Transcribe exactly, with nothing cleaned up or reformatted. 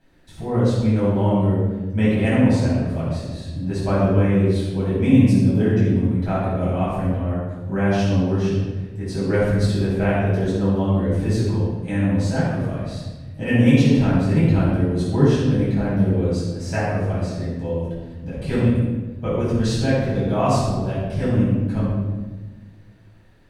For us, we no longer make animal sacrifices. And this, by the way, is what it means in the liturgy when we talk about offering our rational worship. It's a reference to the fact that there's no longer a physical animal sacrifice. And in ancient times, anytime there was worship, anytime there was a sacrifice that involved that killing. But with respect to the gospel, that killing come,